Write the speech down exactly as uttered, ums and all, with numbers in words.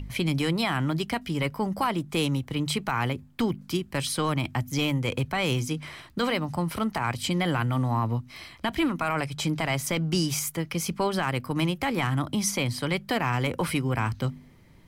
fine di ogni anno, di capire con quali temi principali tutti, persone, aziende e paesi, dovremo confrontarci nell'anno nuovo. La prima parola che ci interessa è beast, che si può usare come in italiano in senso letterale o figurato.